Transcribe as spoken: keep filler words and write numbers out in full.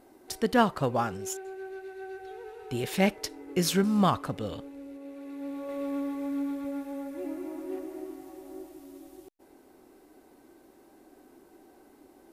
to the darker ones. The effect is remarkable.